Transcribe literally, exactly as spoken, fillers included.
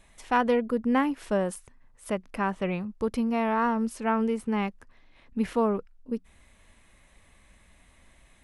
"Father, good night first," said Catherine, putting her arms round his neck before we